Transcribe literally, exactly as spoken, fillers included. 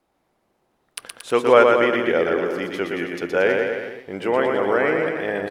So glad to be together with each of you today, enjoying the rain and